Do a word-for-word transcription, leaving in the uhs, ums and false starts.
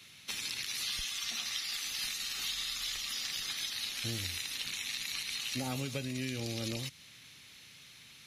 Hmm. Naamoy ba ninyo yung ano?